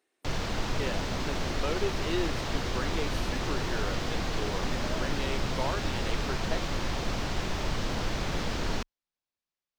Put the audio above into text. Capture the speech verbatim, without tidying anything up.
Yeah, because the motive is to bring a superhero into the world, bring a guardian, a protector.